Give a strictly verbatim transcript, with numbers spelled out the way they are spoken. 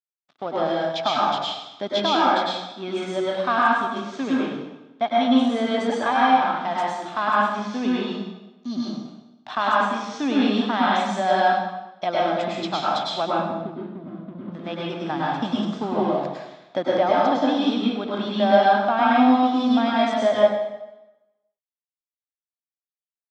For the charge, the charge is a positive three. That means this ion has positive three E. Positive three times the elementary charge, one, the negative nineteen coulomb. The delta V would be the final V minus the